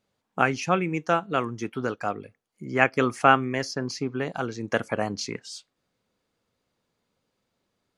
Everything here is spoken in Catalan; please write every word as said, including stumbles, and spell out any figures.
Això limita la longitud del cable, ja que el fa més sensible a les interferències.